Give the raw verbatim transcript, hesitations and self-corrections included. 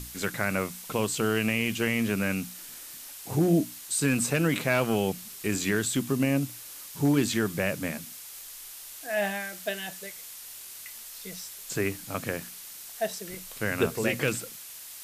These are kind of closer in age range. And then who, since Henry Cavill is your Superman, who is your Batman? Uh, Ben Affleck. Just See, okay. Has to be. Fair enough. Because